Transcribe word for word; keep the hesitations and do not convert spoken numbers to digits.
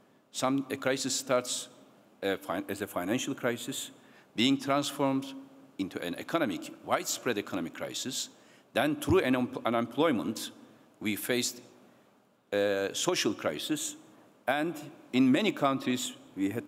Some, a crisis starts uh, as a financial crisis, being transformed into an economic, widespread economic crisis. Then through an unemployment, we faced a social crisis. And in many countries, we had